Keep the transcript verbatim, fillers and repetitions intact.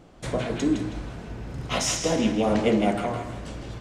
What I do, I study while I'm in that car.